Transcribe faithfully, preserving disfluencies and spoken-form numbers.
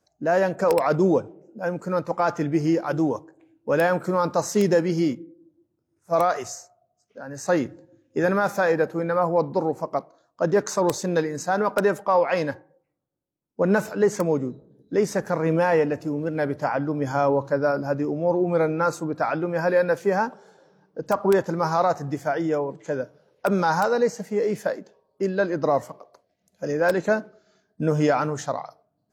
لا ينكأ عدوا، لا يمكن أن تقاتل به عدوك، ولا يمكن أن تصيد به فرائس يعني صيد. إذا ما فائدته؟ إنما هو الضر فقط، قد يكسر سن الإنسان وقد يفقع عينه، والنفع ليس موجود. ليس كالرماية التي أمرنا بتعلمها وكذا، هذه أمور أمر الناس بتعلمها لأن فيها تقوية المهارات الدفاعية وكذا. أما هذا ليس فيه أي فائدة إلا الإضرار فقط، فلذلك نهي عنه شرعا.